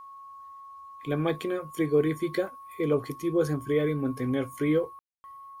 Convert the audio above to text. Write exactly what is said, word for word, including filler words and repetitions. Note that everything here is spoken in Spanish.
En la máquina frigorífica, el objetivo es enfriar y mantener frío.